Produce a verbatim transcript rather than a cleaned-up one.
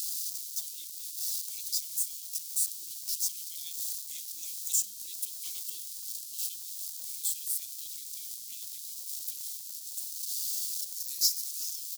para estar limpia, para que sea una ciudad mucho más segura, con sus zonas verdes bien cuidadas. Es un proyecto para todos, no solo para esos ciento treinta y dos mil y pico que nos han votado. De ese trabajo